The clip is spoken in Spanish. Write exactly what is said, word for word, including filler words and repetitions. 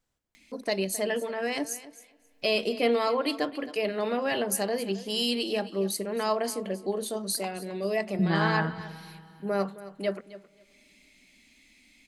Me gustaría hacer alguna vez eh, y que no hago ahorita porque no me voy a lanzar a dirigir y a producir una obra sin recursos, o sea, no me voy a quemar. Nah. Bueno, yo